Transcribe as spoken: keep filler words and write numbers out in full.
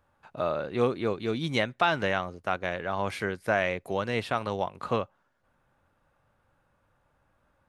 呃，有有有一年半的样子大概，然后是在国内上的网课。